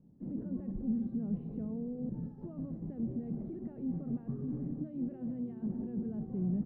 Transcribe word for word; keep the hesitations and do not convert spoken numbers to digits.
Kontakt z publicznością, słowo wstępne, kilka informacji, no i wrażenia rewelacyjne.